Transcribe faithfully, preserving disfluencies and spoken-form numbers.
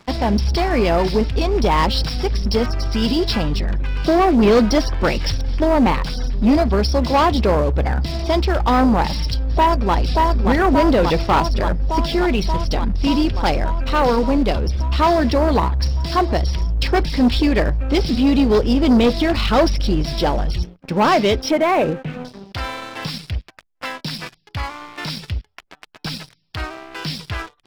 F M stereo with in-dash six-disc C D changer, four-wheel disc brakes, floor mats, universal garage door opener, center armrest, fog light, fog light rear fog window light, defroster, fog light, security fog system, fog C D player, power windows, power door locks, compass, trip computer. This beauty will even make your house keys jealous. Drive it today.